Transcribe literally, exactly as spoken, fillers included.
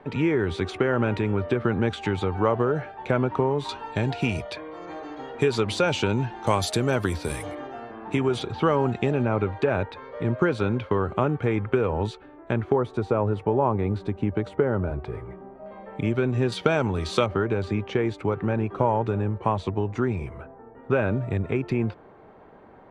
years experimenting with different mixtures of rubber, chemicals, and heat. His obsession cost him everything. He was thrown in and out of debt, imprisoned for unpaid bills, and forced to sell his belongings to keep experimenting. Even his family suffered as he chased what many called an impossible dream. Then, in eighteen